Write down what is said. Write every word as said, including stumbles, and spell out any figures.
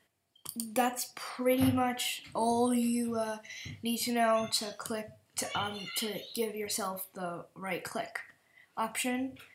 that's pretty much all you uh, need to know to click to um to give yourself the right click option.